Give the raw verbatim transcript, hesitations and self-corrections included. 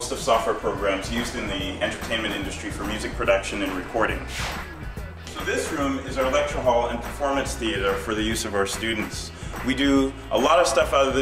Most of software programs used in the entertainment industry for music production and recording. So this room is our lecture hall and performance theater for the use of our students. We do a lot of stuff out of this